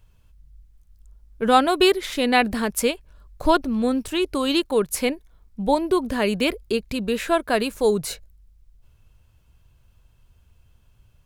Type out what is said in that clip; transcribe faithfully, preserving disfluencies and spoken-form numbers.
রণবীর সেনার ধাঁচে খোদ মন্ত্রী তৈরি করছেন বন্দুকধারীদের একটি বেসরকারি ফৌজ